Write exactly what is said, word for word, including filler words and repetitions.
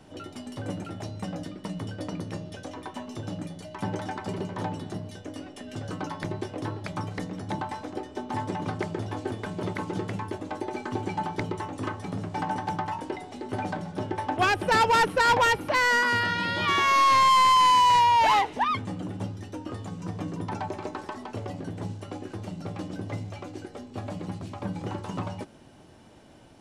Wasa, wasa, wasa!